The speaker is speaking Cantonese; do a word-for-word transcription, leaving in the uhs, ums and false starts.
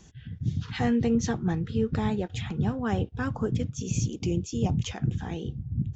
香丁濕文票價入場優惠包括一至時段之入場費